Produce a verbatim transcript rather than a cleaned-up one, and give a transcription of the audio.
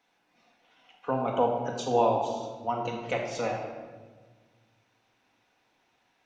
From atop its walls one can catch them.